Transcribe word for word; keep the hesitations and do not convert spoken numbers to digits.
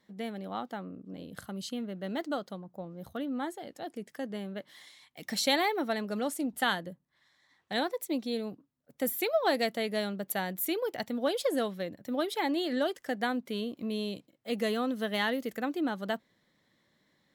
דם, אני רואה אותם בני חמישים, ובאמת באותו מקום, ויכולים, מה זה, את יודעת, להתקדם, וקשה להם, אבל הם גם לא עושים צעד. אני אומרת עצמי, כאילו, תשימו רגע את ההיגיון בצד, שימו את, אתם רואים שזה עובד, אתם רואים שאני לא התקדמתי מהיגיון וריאליות, התקדמתי מהעבודה